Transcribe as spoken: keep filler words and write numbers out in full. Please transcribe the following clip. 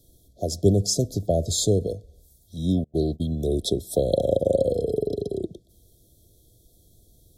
has been accepted by the server, you will be notified.